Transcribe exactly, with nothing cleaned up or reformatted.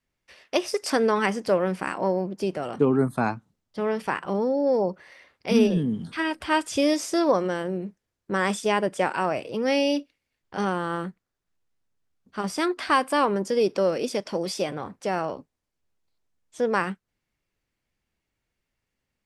诶，是成龙还是周润发？我我不记得了。周润发。周润发哦，诶，嗯，他他其实是我们马来西亚的骄傲诶，因为呃，好像他在我们这里都有一些头衔哦，叫是吗？